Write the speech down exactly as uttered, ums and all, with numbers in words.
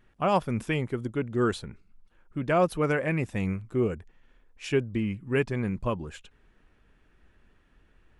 I often think of the good Gerson, who doubts whether anything good should be written and published.